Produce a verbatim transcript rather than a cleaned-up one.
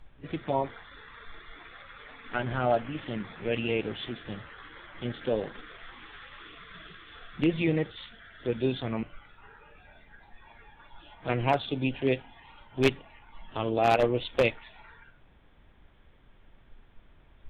pump and have a decent radiator system installed. These units produce an and has to be treated with a lot of respect.